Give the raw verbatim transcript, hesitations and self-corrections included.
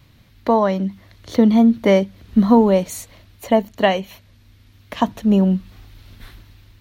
boen, llwynhendy, mhowys, trefdraeth, cadmiwm.